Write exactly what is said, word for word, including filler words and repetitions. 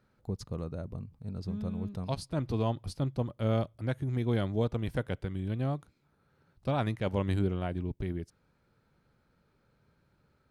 kockaladában. Én azon hmm, tanultam. Azt nem tudom, azt nem tudom. Ö, nekünk még olyan volt, ami fekete műanyag, talán inkább valami hőre lágyuló pé vé cé.